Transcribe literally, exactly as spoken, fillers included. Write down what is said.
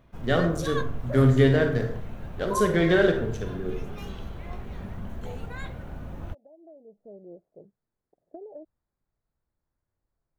Yalnızca gölgelerle, yalnızca gölgelerle konuşabiliyorum. Neden böyle söylüyorsun? Seni